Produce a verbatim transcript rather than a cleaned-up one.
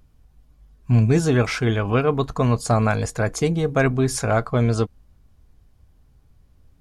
Мы завершили выработку национальной стратегии борьбы с раковыми заболеваниями.